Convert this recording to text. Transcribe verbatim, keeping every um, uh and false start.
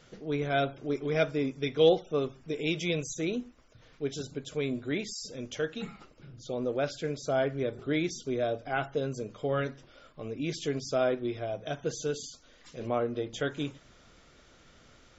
we have we, we have the, the Gulf of the Aegean Sea, which is between Greece and Turkey. So on the western side, we have Greece, we have Athens and Corinth. On the eastern side, we have Ephesus in modern-day Turkey.